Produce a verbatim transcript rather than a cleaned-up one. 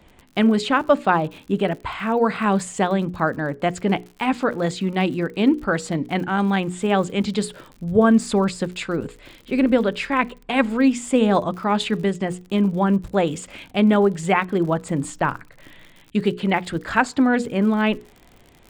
And with Shopify, you get a powerhouse selling partner that's going to effortlessly unite your in-person and online sales into just one source of truth. You're going to be able to track every sale across your business in one place and know exactly what's in stock. You could connect with customers inline